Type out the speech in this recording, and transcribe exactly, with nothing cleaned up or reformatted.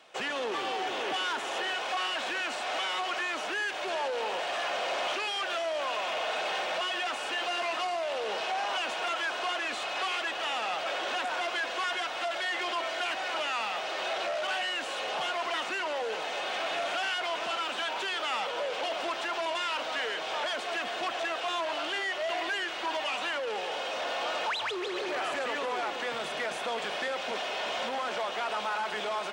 Passe magistral de Zico. Júnior vai assinar o gol nesta vitória histórica, nesta vitória a caminho do Tetra. Três para o Brasil, zero para a Argentina. O futebol arte, este futebol lindo, lindo do Brasil. O terceiro gol é apenas questão de tempo, numa jogada maravilhosa.